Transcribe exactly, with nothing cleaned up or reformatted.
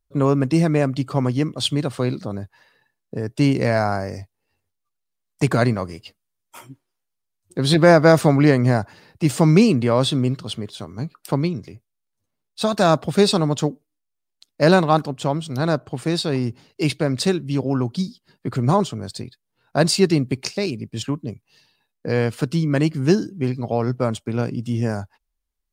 noget, men det her med, om de kommer hjem og smitter forældrene, øh, det er, øh, det gør de nok ikke. Jeg vil se, hvad er, hvad er formuleringen her? Det er formentlig også mindre smitsomme, ikke? Formentlig. Så er der professor nummer to. Allan Randrup Thomsen, han er professor i eksperimentel virologi ved Københavns Universitet. Og han siger, at det er en beklagelig beslutning, øh, fordi man ikke ved, hvilken rolle børn spiller i de her